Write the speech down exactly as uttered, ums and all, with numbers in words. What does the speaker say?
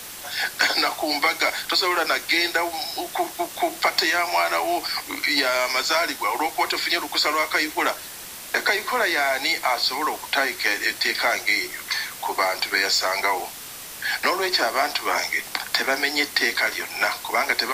nakumbaga tosobola nagenda ku pate ya mwana wo ya mazaalibwa olwokuba tofunye lukusa lwa kayihura ekayihura yaani asobola okutayika etteeka ng'eryo ku bantu be yasangawo n'olwekyo abantu bange tebamenye etteeka lyonna kubanga